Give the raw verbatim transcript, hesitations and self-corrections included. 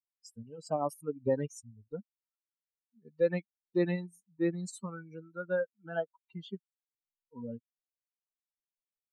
isteniyor. Sen aslında bir deneksin burada. Denek, deneyin, deneyin sonucunda da merak keşif olarak